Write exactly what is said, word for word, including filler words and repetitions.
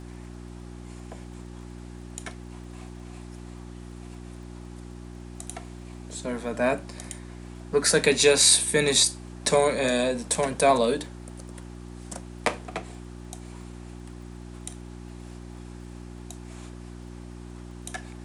Sorry for that. Looks like I just finished tor uh, the torrent download.